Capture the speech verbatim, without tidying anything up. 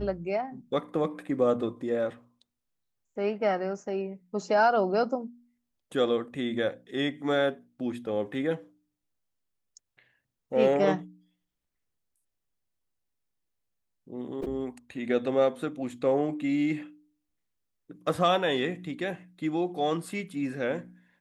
लग गया है। वक्त वक्त की बात होती है यार। सही कह रहे हो, सही है, होशियार हो गए हो तुम। चलो ठीक है, एक मैं पूछता हूँ अब, ठीक है। ठीक है। हाँ, हम्म, ठीक है, तो मैं आपसे पूछता हूँ कि आसान है ये, ठीक है, कि वो कौन सी चीज है